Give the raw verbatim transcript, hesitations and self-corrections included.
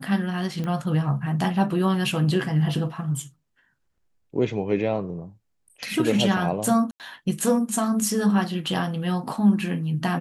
看出它的形状特别好看，但是它不用力的时候，你就感觉它是个胖子。为什么会这样子呢？吃的就是这样，太杂了。增你增脏肌的话就是这样，你没有控制你大